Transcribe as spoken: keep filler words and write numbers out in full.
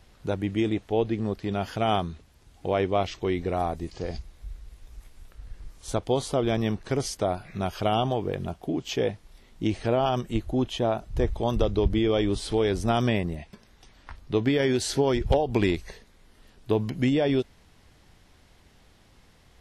da bi bili podignuti na hram, ovaj vaš koji gradite. Sa postavljanjem krsta na hramove, na kuće, i hram i kuća tek onda dobivaju svoje znamenje, dobijaju svoj oblik, dobijaju